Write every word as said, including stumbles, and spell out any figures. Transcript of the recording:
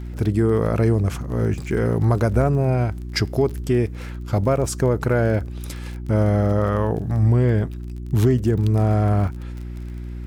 районов Магадана, Чукотки, Хабаровского края. Мы выйдем на